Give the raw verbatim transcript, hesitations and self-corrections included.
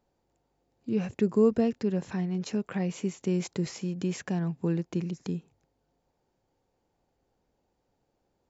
You have to go back to the financial crisis days to see this kind of volatility.